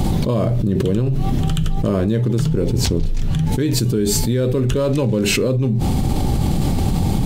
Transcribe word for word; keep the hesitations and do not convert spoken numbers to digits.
А, не понял. А, некуда спрятаться. Вот. Видите, то есть я только одно большое, одну